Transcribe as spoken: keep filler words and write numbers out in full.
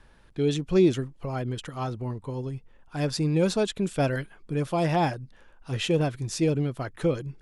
"Do as you please," replied Mister Osborne coldly. "I have seen no such Confederate, but if I had, I should have concealed him if I could."